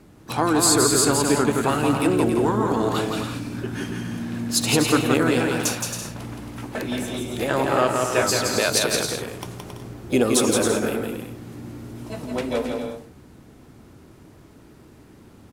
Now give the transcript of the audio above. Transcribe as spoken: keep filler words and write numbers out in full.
Hardest service elevator to find in the world. Stanford Marriott. Easy. Down, up, up, down, down, down, down. You know something better than me. Window.